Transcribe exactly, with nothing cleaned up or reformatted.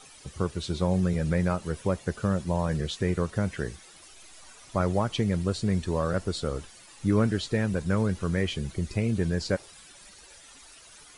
for purposes only and may not reflect the current law in your state or country. By watching and listening to our episode, you understand that no information contained in this episode